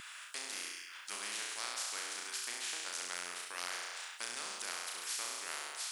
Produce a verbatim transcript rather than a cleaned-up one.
Indeed, the leisure class claims a distinction as a matter of pride, and no doubt with some grounds.